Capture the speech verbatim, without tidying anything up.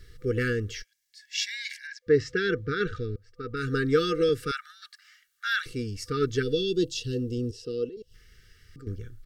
بلند شد. شیخ از بستر برخاست و بهمنیار را فرمود برخیز تا جواب چندین ساله گویم.